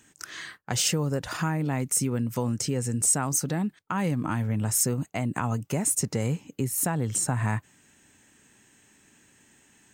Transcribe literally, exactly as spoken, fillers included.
a show that highlights U N volunteers in South Sudan. I am Irene Lasso, and our guest today is Salil Saha.